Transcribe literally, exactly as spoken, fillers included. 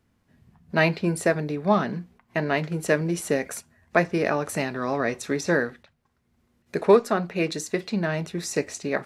nineteen seventy-one and nineteen seventy-six by Thea Alexander, all rights reserved. The quotes on pages fifty-nine through sixty are